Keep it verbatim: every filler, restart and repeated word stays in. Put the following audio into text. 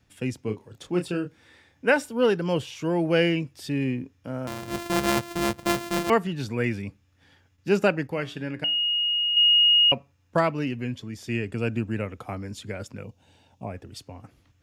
Facebook or Twitter. That's really the most sure way to, uh, or if you're just lazy, just type your question in the comments. I'll probably eventually see it because I do read all the comments. You guys know I like to respond.